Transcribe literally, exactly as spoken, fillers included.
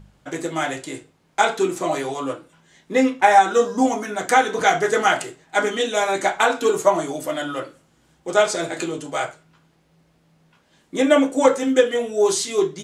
bete maleke altol fa yo wolon ning aya lo lungo min na kali buka bete make abe min la ka altol fa yo fanal lon o tal sal hakilo tubak ñinam ko timbe min wosi o